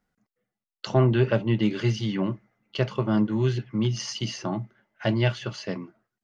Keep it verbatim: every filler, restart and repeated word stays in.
trente-deux avenue des Grésillons, quatre-vingt-douze mille six cents Asnières-sur-Seine